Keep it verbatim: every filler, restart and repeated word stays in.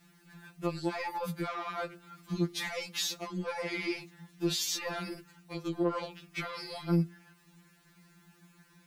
The Lamb of God, who takes away the sin of the world. John one.